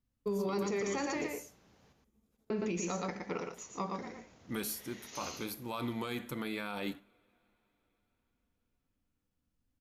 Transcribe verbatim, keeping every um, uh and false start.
O Hunter Center. One Piece, ok, pronto. Ok. Mas, pá, depois lá no meio também há aí.